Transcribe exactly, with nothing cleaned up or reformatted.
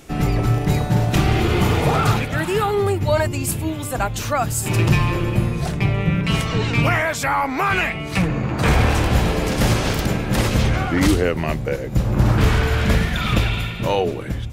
You're the only one of these fools that I trust. Where's our money? Do you have my bag? Always.